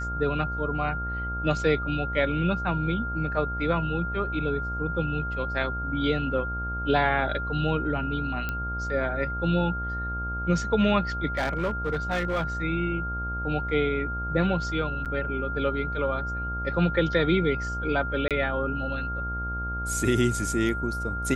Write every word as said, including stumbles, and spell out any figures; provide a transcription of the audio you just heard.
cómics de una forma, no sé, como que al menos a mí me cautiva mucho y lo disfruto mucho, o sea, viendo la cómo lo animan, o sea, es como, no sé cómo explicarlo, pero es algo así como que de emoción verlo, de lo bien que lo hacen. Es como que él te vives la pelea o el momento. Sí, sí, sí, justo. Sí,